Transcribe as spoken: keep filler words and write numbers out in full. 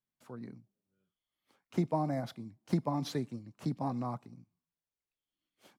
for you. Keep on asking, keep on seeking, keep on knocking.